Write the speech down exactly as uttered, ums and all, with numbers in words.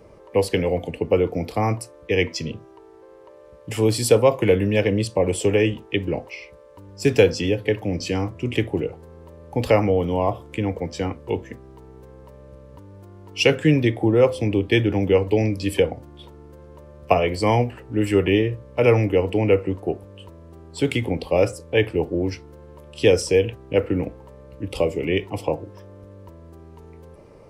lorsqu'elle ne rencontre pas de contraintes et rectiligne. Il faut aussi savoir que la lumière émise par le soleil est blanche, c'est-à-dire qu'elle contient toutes les couleurs, contrairement au noir qui n'en contient aucune. Chacune des couleurs sont dotées de longueurs d'onde différentes. Par exemple, le violet a la longueur d'onde la plus courte, ce qui contraste avec le rouge qui a celle la plus longue, ultraviolet, infrarouge.